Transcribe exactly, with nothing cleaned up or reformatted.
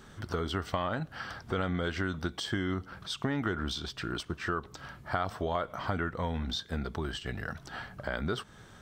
but those are fine. Then I measured the two screen grid resistors, which are half watt, one hundred ohms in the Blues Junior. And this